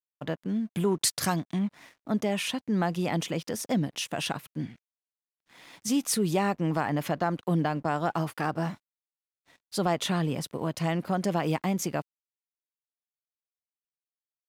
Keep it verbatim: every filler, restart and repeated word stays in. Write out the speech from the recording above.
Blut tranken und der Schattenmagie ein schlechtes Image verschafften. Sie zu jagen war eine verdammt undankbare Aufgabe. Soweit Charlie es beurteilen konnte, war ihr einziger